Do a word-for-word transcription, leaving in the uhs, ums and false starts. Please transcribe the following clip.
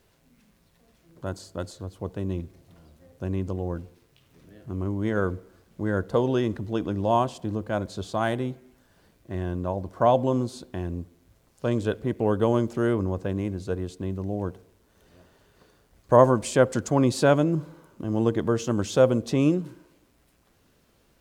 That's that's that's what they need. They need the Lord. I mean, we are we are totally and completely lost. You look out at society and all the problems and things that people are going through, and what they need is they just need the Lord. Proverbs chapter twenty-seven, and we'll look at verse number seventeen.